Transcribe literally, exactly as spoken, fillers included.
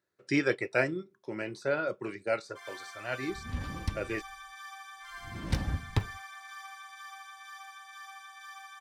A partir d'aquest any comença a prodigar-se pels escenaris a des